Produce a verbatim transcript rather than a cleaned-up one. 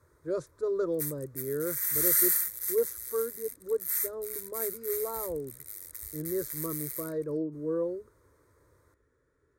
Just a little, my dear, but if it whispered, it would sound mighty loud in this mummified old world.